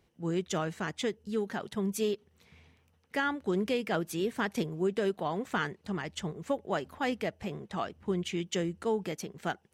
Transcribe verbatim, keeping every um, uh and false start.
會再發出要求通知。監管機構指法庭會對廣泛同埋重複違規嘅平台判處最高嘅懲罰。